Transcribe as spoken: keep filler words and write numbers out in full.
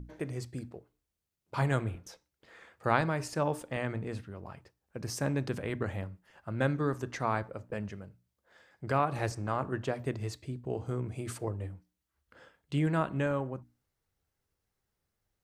his people? By no means. For I myself am an Israelite, a descendant of Abraham, a member of the tribe of Benjamin. God has not rejected his people whom he foreknew. Do you not know what